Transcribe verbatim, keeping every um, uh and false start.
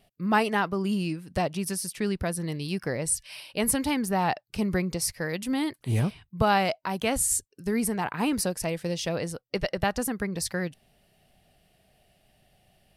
might not believe that Jesus is truly present in the Eucharist. And sometimes that can bring discouragement. Yeah. But I guess the reason that I am so excited for this show is that, that doesn't bring discouragement.